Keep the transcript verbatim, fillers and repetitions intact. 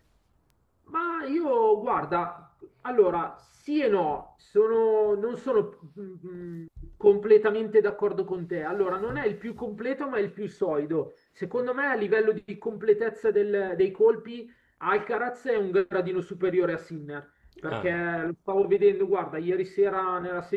Ma io, guarda, allora, sì e no, sono, non sono mm, mm, completamente d'accordo con te. Allora, non è il più completo, ma è il più solido. Secondo me, a livello di completezza del- dei colpi, Alcaraz è un gradino superiore a Sinner, perché Ah, lo stavo vedendo, guarda, ieri sera nella